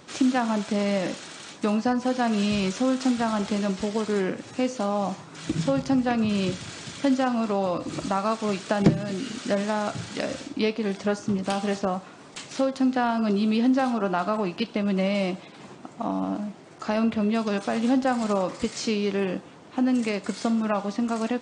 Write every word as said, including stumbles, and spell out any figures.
팀장한테 용산 서장이 서울청장한테는 보고를 해서 서울청장이 현장으로 나가고 있다는 연락 얘기를 들었습니다. 그래서 서울청장은 이미 현장으로 나가고 있기 때문에 어, 가용 경력을 빨리 현장으로 배치를 하는 게 급선무라고 생각을 했고